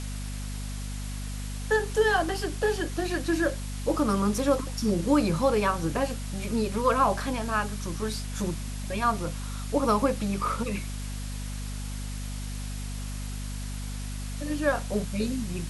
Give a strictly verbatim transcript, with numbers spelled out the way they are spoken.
但对啊，但是但是但是就是我可能能接受它煮过以后的样子，但是你你如果让我看见它煮出煮的样子，我可能会崩溃。这是我唯一一